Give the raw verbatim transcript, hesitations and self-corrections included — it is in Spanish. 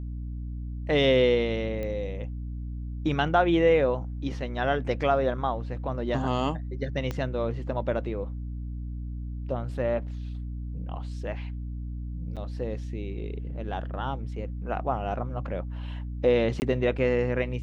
eh, y manda video y señala el teclado y el mouse, es cuando ya, Ajá. ya está iniciando el sistema operativo. Entonces, no sé. No sé si la RAM, si la, bueno, la RAM no creo. Eh, si tendría que reiniciar.